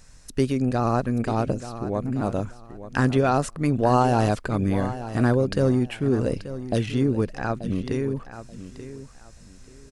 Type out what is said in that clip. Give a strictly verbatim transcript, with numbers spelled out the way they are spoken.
speaking God and Goddess to one another. And you ask me why I have come here, and I will tell you truly, as you would have me do.